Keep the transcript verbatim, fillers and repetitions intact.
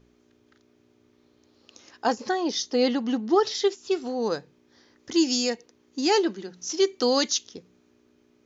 А знаешь, что я люблю больше всего? Привет, я люблю цветочки.